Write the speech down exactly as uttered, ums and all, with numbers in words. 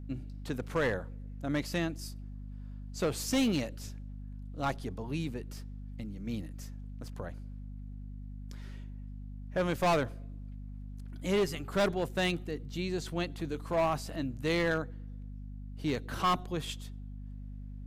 to the prayer. That makes sense? So sing it like you believe it and you mean it. Let's pray. Heavenly Father, it is incredible to think that Jesus went to the cross and there he accomplished